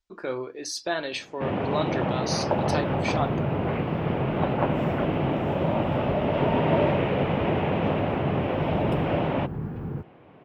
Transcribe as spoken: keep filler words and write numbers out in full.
"Truco" is Spanish for blunderbuss, a type of shotgun.